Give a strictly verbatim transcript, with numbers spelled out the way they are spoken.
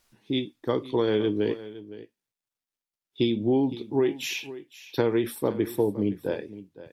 he calculated he would reach Tarifa before midday.